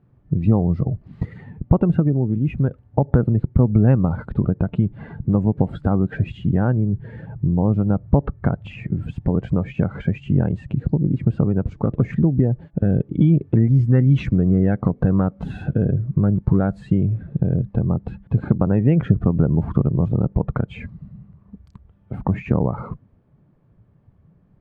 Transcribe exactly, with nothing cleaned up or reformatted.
wiążą. Potem sobie mówiliśmy o pewnych problemach, które taki nowo powstały chrześcijanin może napotkać w społecznościach chrześcijańskich. Mówiliśmy sobie na przykład o ślubie i liznęliśmy niejako temat manipulacji, temat tych chyba największych problemów, które można napotkać w kościołach.